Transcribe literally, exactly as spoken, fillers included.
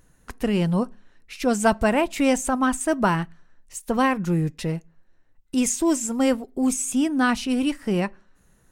доктрину, що заперечує сама себе, стверджуючи: Ісус змив усі наші гріхи,